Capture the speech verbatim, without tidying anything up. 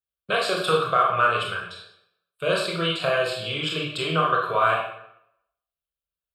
Next, let's talk about management. First degree tears usually do not require